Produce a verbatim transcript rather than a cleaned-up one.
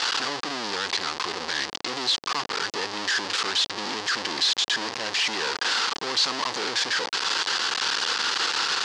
Opening your account with a bank, it is proper that you should first be introduced to a cashier or some other official.